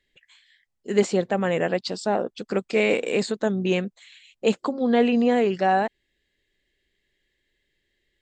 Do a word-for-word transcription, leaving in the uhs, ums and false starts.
de cierta manera rechazado. Yo creo que eso también es como una línea delgada